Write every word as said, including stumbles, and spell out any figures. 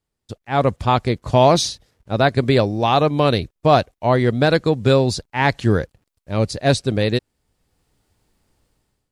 out-of-pocket costs. Now, that can be a lot of money, but are your medical bills accurate? Now, it's estimated